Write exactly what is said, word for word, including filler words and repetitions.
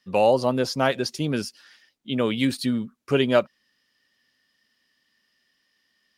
balls on this night. This team is, you know, used to putting up